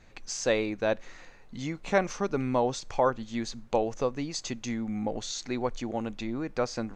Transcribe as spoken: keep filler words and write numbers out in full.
say that you can for the most part use both of these to do mostly what you want to do. It doesn't